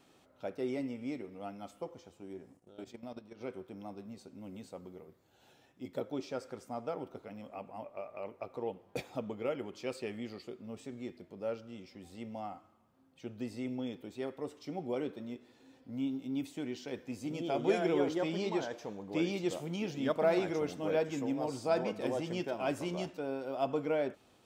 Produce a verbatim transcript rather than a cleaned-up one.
Хотя я не верю, но они настолько сейчас уверены. Да. То есть им надо держать, вот им надо низ, ну, низ обыгрывать. И какой сейчас Краснодар, вот как они Акрон обыграли, вот сейчас я вижу, что, ну, Сергей, ты подожди, еще зима, еще до зимы. То есть я просто к чему говорю, это не... Не, не все решает. Ты «Зенит» не, обыгрываешь, я, я, я ты, понимаю, едешь, говорите, ты едешь да. в Нижний, я проигрываешь ноль один, не можешь забить, а «Зенит», а «Зенит» да. обыграет